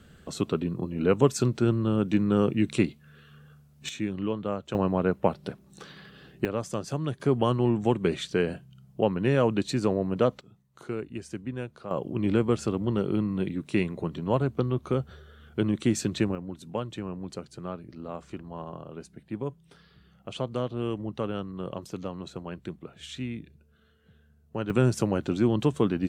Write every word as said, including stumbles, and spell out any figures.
la sută din Unilever sunt în, din U K și în Londra cea mai mare parte. Iar asta înseamnă că banul vorbește. Oamenii au decis la un moment dat că este bine ca Unilever să rămână în U K în continuare, pentru că în U K sunt cei mai mulți bani, cei mai mulți acționari la firma respectivă. Așadar, mutarea în Amsterdam nu se mai întâmplă. Și mai devreme sau mai târziu, în tot fel de